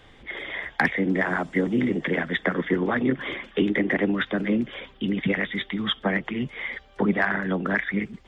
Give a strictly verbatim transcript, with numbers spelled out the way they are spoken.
A senda peonil entre a Vesta Rocío Baño, e intentaremos tamén iniciar as estios para que poida alongarse